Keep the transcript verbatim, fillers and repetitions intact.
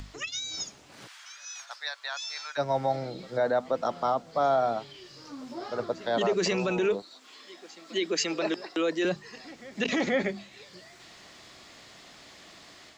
Tapi hati-hati lu udah ngomong nggak dapet apa-apa. Dapat Vera. Jadi gue simpen dulu. Jadi gue simpen dulu aja lah.